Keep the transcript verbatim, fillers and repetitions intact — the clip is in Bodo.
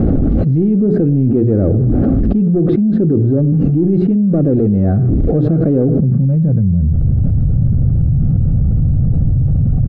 जि बोसोरनि गेजेराव किकबक्सिं सोदोबजों गिबिसिन बादायलायनाया असाकायाव खुंफुंनाय जादोंमोन।